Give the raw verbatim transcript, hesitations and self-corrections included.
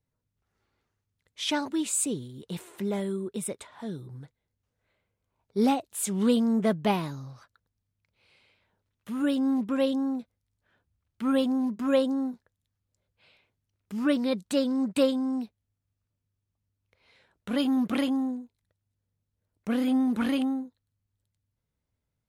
Shall we see if Flo is at home? Let's ring the bell. Bring, bring, bring, bring. Bring a ding, ding. Bring, bring, bring, bring.